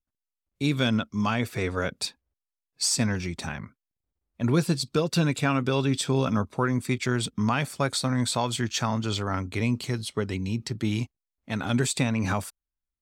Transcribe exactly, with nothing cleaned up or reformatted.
even my favorite, Synergy Time. And with its built-in accountability tool and reporting features, MyFlexLearning solves your challenges around getting kids where they need to be and understanding how